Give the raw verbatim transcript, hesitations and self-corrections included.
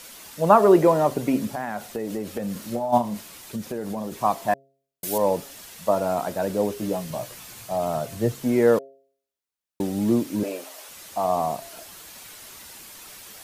well, not really going off the beaten path. They, they've been long considered one of the top tag in the world, but uh, I got to go with the Young Bucks. Uh, this year, absolutely uh,